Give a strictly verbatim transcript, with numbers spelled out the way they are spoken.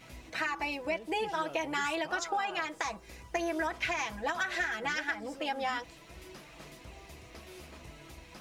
พาไปเวดดิ้งออร์แกไนซ์แล้วก็ช่วยงานแต่งเตรียมรถแข่งแล้วอาหารนะอาหารมึงเตรียมยัง